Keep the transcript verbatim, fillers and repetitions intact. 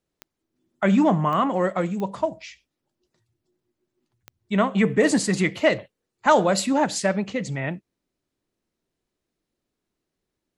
Are you a mom or are you a coach? You know, your business is your kid. Hell, Wes, you have seven kids, man.